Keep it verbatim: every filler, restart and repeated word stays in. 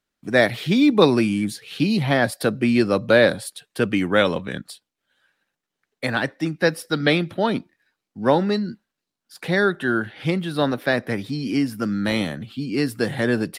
that he believes he has to be the best to be relevant. And I think that's the main point. Roman's character hinges on the fact that he is the man. He is the head of the